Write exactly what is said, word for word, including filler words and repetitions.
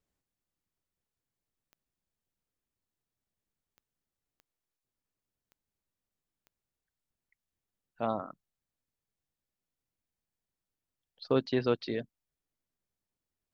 हाँ, सोचिए सोचिए।